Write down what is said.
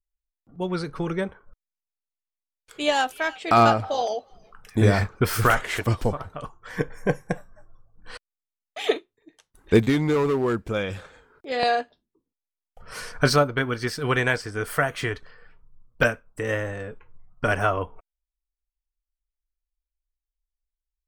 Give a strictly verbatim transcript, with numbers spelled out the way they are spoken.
what was it called again? Yeah, fractured uh, but whole. Yeah, the fractured but whole. They do know the wordplay. Yeah. I just like the bit where it just when it announces the fractured but uh, but whole.